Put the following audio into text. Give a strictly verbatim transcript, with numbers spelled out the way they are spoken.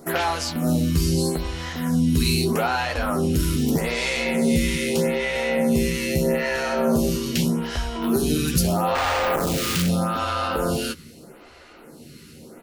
cosmos, we ride on pale blue dawn.